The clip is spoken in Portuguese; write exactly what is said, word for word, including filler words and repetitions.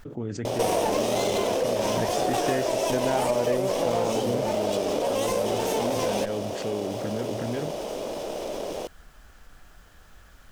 Coisa aqui. Esse é da hora, hein? O primeiro, o primeiro